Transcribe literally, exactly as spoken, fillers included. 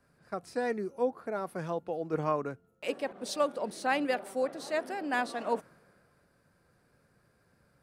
Gaat zij nu ook graven helpen onderhouden? Ik heb besloten om zijn werk voor te zetten na zijn over.